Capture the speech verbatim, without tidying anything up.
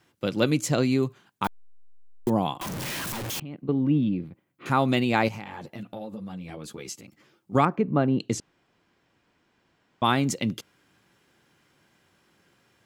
But let me tell you, I'm wrong. I can't believe how many I had and all the money I was wasting. Rocket Money is finds and